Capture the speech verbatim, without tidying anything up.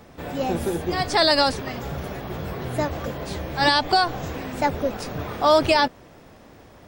yes. क्या अच्छा लगा उसमें? सब कुछ। और आपको? सब कुछ। ओके आप